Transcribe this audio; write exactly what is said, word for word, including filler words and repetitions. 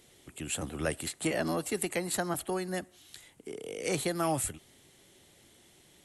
ο κ. Ανδρουλάκης. Και αναρωτιέται κανείς αν αυτό είναι, έχει ένα όφελο.